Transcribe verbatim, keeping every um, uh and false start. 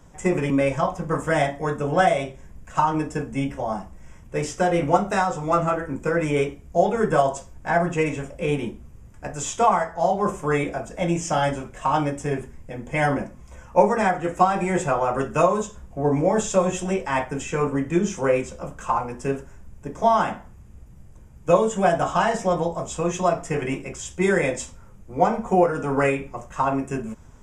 activity may help to prevent or delay cognitive decline. They studied one thousand one hundred thirty-eight older adults, average age of eighty. At the start, all were free of any signs of cognitive impairment. Over an average of five years, however, those who were more socially active showed reduced rates of cognitive decline. Those who had the highest level of social activity experienced one quarter the rate of cognitive decline.